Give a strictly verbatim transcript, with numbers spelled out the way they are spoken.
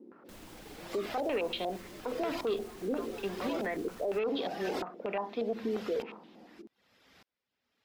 In Federation, associated with increment is already a phase of productivity growth.